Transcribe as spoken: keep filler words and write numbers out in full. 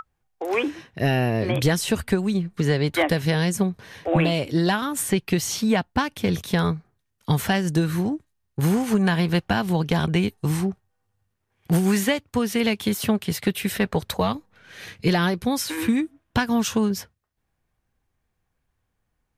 Oui. Euh, mais... Bien sûr que oui, vous avez tout bien à fait raison. Oui. Mais là, c'est que s'il n'y a pas quelqu'un en face de vous, vous, vous n'arrivez pas à vous regarder vous. Vous vous êtes posé la question, qu'est-ce que tu fais pour toi ? Et la réponse fut, pas grand-chose.